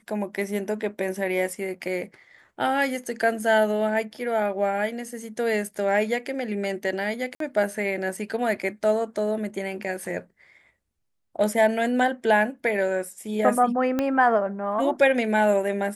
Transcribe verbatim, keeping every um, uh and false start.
Como que siento que pensaría así de que, ay, estoy cansado, ay, quiero agua, ay, necesito esto, ay, ya que me alimenten, ay, ya que me pasen, así como de que todo, todo me tienen que hacer. O sea, no en mal plan, pero sí Como así, muy mimado, ¿no? súper mimado, demasiado.